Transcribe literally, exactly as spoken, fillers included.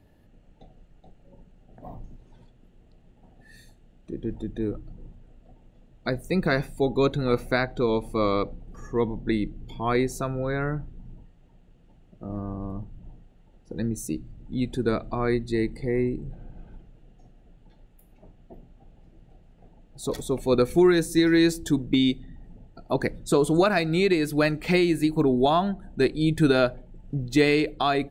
Do, do, do, do. I think I've forgotten a factor of uh, probably pi somewhere. Uh, so let me see. E to the I J K. So so for the Fourier series to be okay. So so what I need is when k is equal to one, the e to the j I